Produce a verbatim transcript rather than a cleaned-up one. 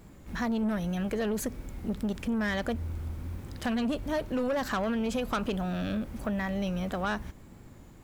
พลาดนิดหน่อยอย่างเงี้ยมันก็จะรู้สึกหงุดหงิดขึ้นมาแล้วก็ทั้งทั้งที่ถ้ารู้แหละค่ะว่ามันไม่ใช่ความผิดของคนนั้นอะไรเงี้ยแต่ว่า